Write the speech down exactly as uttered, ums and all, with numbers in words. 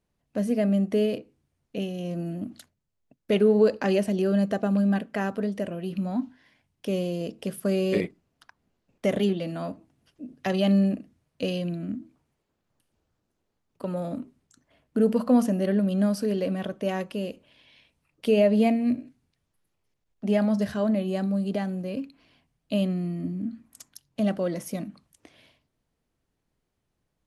Básicamente, em, Perú había salido de una etapa muy marcada por el terrorismo, que, que fue Sí, terrible, ¿no? Habían em, como grupos como Sendero Luminoso y el M R T A que, que habían, digamos, dejado una herida muy grande en, en la población.